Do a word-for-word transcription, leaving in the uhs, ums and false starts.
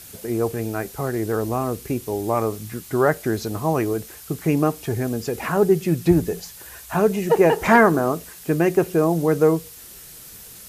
the opening night party, there are a lot of people, a lot of d directors in Hollywood who came up to him and said, how did you do this? How did you get Paramount to make a film where the